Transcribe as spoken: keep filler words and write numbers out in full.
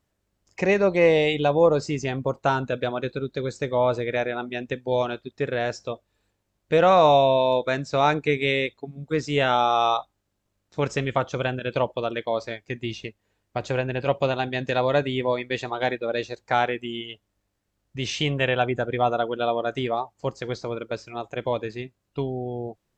Credo che il lavoro sì sia importante, abbiamo detto tutte queste cose, creare l'ambiente buono e tutto il resto, però penso anche che comunque sia, forse mi faccio prendere troppo dalle cose, che dici? Faccio prendere troppo dall'ambiente lavorativo, invece magari dovrei cercare di, di scindere la vita privata da quella lavorativa? Forse questa potrebbe essere un'altra ipotesi? Tu...